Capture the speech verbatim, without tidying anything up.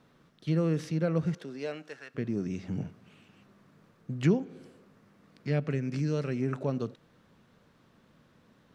quiero decir a los estudiantes de periodismo, yo he aprendido a reír cuando